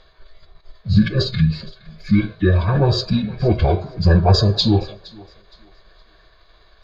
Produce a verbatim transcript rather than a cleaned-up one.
Südöstlich führt der Hamerski Potok sein Wasser zur